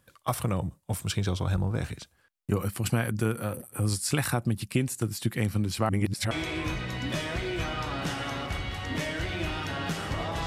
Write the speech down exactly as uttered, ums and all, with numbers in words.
afgenomen. Of misschien zelfs al helemaal weg is. Jo, volgens mij, de, uh, als het slecht gaat met je kind, dat is natuurlijk een van de zware dingen.